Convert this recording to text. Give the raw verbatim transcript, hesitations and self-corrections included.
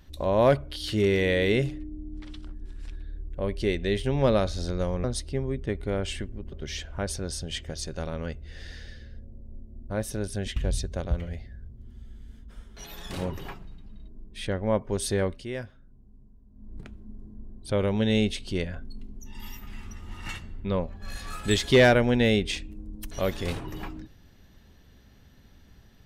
Ok. Ok, deci nu mă lasă să dau un... În schimb, uite că aș fi putut totuși. Hai să lăsăm și caseta la noi. Hai să lăsăm și caseta la noi. Bun. Și acum pot să iau cheia? Sau rămâne aici cheia? Nu. Deci cheia rămâne aici. Ok.